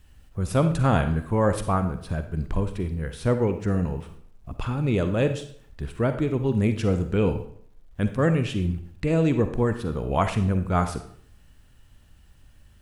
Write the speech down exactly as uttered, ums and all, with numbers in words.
For some time, the correspondents had been posting in their several journals upon the alleged disreputable nature of the bill and furnishing daily reports of the Washington gossip.